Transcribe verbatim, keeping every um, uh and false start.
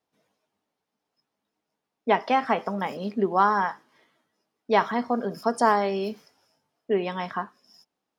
อยากแก้ไขตรงไหน หรือว่าอยากให้คนอื่นเข้าใจ หรือยังไงคะ?